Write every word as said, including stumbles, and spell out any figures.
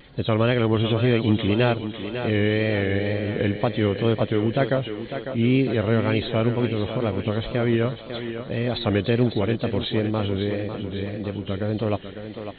De tal manera que lo hemos escogido inclinar eh, el patio, todo el patio de butacas y reorganizar un poquito mejor las butacas que había, eh, hasta meter un cuarenta por ciento más de, de, de butacas dentro de la